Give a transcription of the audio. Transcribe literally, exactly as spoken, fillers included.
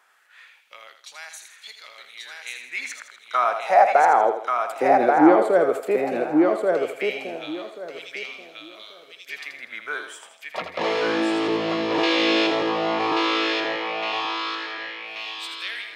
Uh, tap out. Uh, tap and out. We also have a fifteen. And we also have a fifteen. We also have a fifteen. fifteen dB boost. fifteen dB boost.